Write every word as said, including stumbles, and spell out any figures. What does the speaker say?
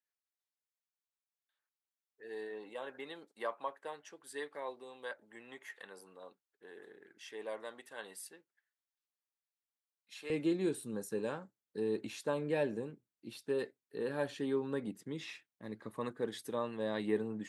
Eee, yani, benim yapmaktan çok zevk aldığım ve günlük en azından, eee, şeylerden bir tanesi, şeye geliyorsun mesela, eee, işten geldin, işte, eee, her şey yoluna gitmiş, hani, kafanı karıştıran veya yarını